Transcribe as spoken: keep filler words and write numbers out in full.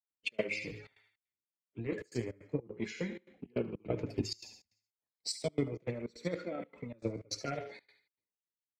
чаще лекции, ну, пиши, я буду рад ответить. С тобой был тренер успеха, меня зовут Оскар.